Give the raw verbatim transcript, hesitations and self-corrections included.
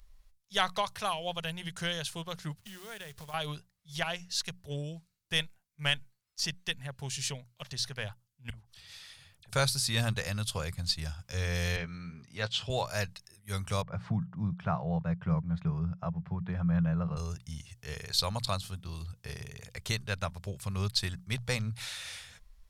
jeg er godt klar over, hvordan I vil køre jeres fodboldklub. I øvrigt er I på vej ud. Jeg skal bruge den mand til den her position, og det skal være nu. Det første siger han, det andet tror jeg ikke, han siger. Øh, jeg tror, at Jürgen Klopp er fuldt ud klar over, hvad klokken er slået. Apropos det her med, at han allerede i øh, sommertransfervinduet øh, erkendte, at der var brug for noget til midtbanen.